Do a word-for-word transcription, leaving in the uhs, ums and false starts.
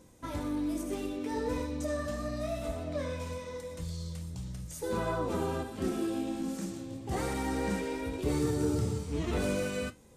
I only speak a little English. Slower, please. Thank you.